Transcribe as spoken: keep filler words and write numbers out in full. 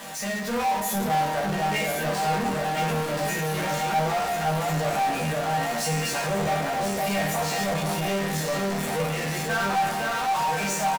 Centro